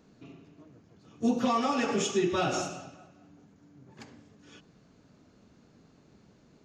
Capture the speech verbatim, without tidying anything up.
او کانال پشت پس